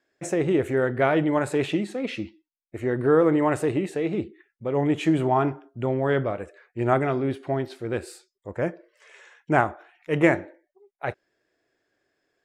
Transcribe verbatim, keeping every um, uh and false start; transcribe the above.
Say he. If you're a guy and you want to say she, say she. If you're a girl and you want to say he, say he. But only choose one. Don't worry about it. You're not going to lose points for this. Okay? Now, again,